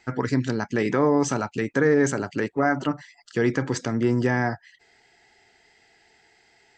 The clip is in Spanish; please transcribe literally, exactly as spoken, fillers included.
por ejemplo, en la Play dos, a la Play tres, a la Play cuatro, y ahorita pues también ya